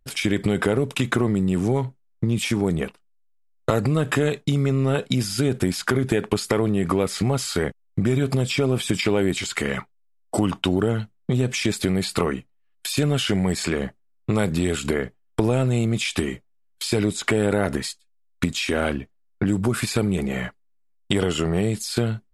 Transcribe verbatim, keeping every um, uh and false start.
В черепной коробке, кроме него, ничего нет. Однако именно из этой, скрытой от посторонних глаз массы, берет начало все человеческое. Культура и общественный строй. Все наши мысли, надежды, планы и мечты. Вся людская радость, печаль, любовь и сомнения. И, разумеется,